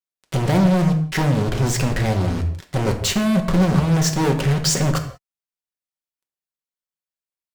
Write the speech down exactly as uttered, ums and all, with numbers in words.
And then he joined his companion, and the two put on honest little caps and